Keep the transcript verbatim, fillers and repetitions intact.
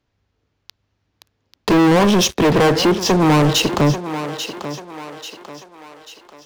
ты можешь превратиться в мальчика